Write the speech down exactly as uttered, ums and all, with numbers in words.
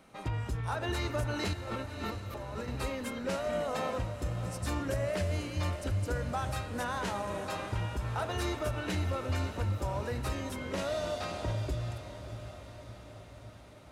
I believe, I believe, I believe I'm falling in love. It's too late to turn back now. I believe, I believe, I believe I'm falling in love.